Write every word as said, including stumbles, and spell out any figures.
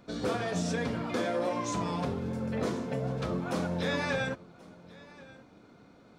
Everybody's shaking their own song.